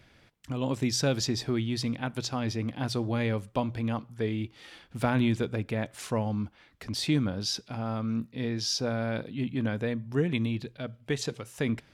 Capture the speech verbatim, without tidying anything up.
A lot of these services who are using advertising as a way of bumping up the value that they get from consumers um, is, uh, you, you know, they really need a bit of a think.